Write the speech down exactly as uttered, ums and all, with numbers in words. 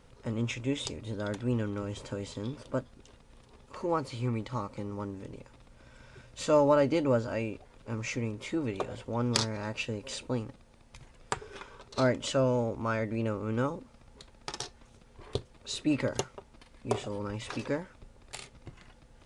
and introduce you to the Arduino noise toy synth, but who wants to hear me talk in one video? So what I did was I am shooting two videos, one where I actually explain it. Alright, so my Arduino Uno speaker, use a little nice speaker.